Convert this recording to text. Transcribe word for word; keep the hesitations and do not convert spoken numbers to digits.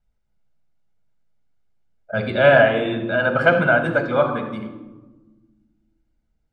أجي قاعد، انا بخاف من قعدتك لوحدك دي.